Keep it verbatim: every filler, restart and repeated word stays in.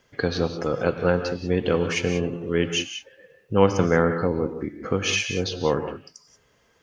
Because of the Atlantic mid-ocean ridge, North America would be pushed westward.